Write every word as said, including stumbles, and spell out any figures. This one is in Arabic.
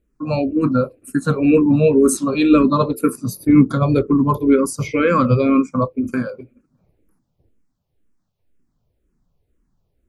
موجودة في في الأمور أمور، وإسرائيل لو ضربت في فلسطين والكلام ده كله برضه بيأثر شوية، ولا ده ملوش علاقة فيها دي؟